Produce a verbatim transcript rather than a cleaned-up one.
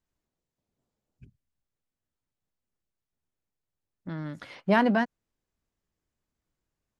Hmm. Yani ben